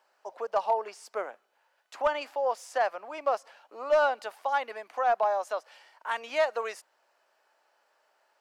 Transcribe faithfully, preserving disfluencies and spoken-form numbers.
walk with the Holy Spirit twenty-four seven. We must learn to find him in prayer by ourselves. And yet there is